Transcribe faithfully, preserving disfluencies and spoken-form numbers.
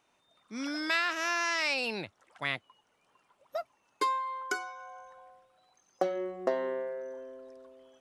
Mine! Quack.